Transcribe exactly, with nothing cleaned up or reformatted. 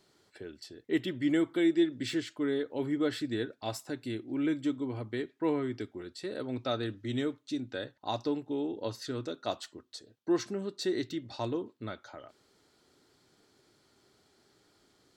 ফেলছে। এটি বিনিয়োগকারীদের, বিশেষ করে অভিবাসীদের আস্থাকে উল্লেখযোগ্যভাবে প্রভাবিত করেছে এবং তাদের বিনিয়োগ চিন্তায় আতঙ্ক ও অস্থিরতা কাজ করছে। প্রশ্ন হচ্ছে, এটি ভালো না খারাপ?